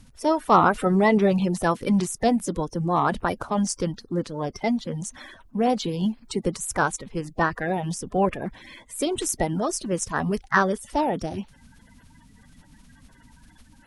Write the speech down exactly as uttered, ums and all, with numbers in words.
So far from rendering himself indispensable to Maud by constant little attentions, Reggie, to the disgust of his backer and supporter, seemed to spend most of his time with Alice Faraday.